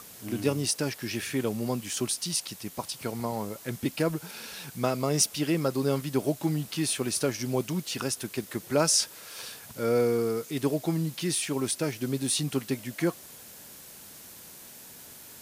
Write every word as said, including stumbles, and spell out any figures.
Le mmh. dernier stage que j'ai fait là, au moment du solstice, qui était particulièrement euh, impeccable, m'a, m'a inspiré, m'a donné envie de recommuniquer sur les stages du mois d'août. Il reste quelques places. Euh, et de recommuniquer sur le stage de médecine Toltec du Cœur